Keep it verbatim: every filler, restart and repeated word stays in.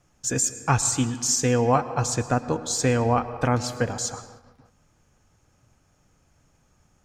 es acil-CoA acetato-CoA transferasa.